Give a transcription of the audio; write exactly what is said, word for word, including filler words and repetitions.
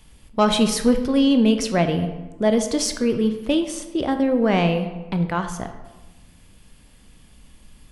While she swiftly makes ready, let us discreetly face the other way and gossip.